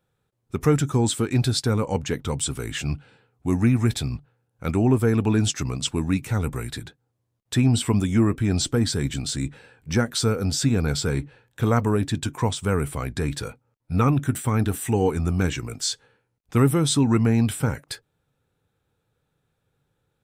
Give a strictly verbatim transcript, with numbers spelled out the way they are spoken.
The protocols for interstellar object observation were rewritten and all available instruments were recalibrated. Teams from the European Space Agency, JAXA and C N S A collaborated to cross-verify data. None could find a flaw in the measurements. The reversal remained fact.